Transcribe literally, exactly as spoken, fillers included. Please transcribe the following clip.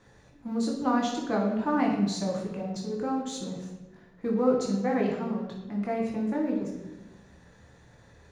and was obliged to go and hire himself again to the goldsmith, who worked him very hard and gave him very little.